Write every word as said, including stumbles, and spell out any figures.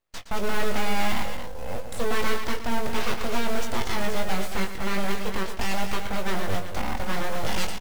Úgymond kimaradtatok, de hát ugye most adhatózóban szakmának tapasztalatok, hogy van, amit